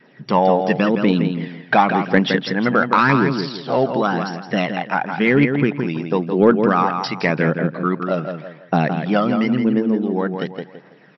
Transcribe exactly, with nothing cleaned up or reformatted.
dull, developing godly friendships. And I remember I was so blessed that uh, very quickly the Lord brought together a group of uh, young men and women in the Lord that